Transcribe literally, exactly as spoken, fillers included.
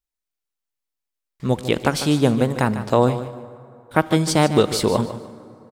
Một chiếc taxi dừng bên cạnh tôi. Khách trên xe bước xuống.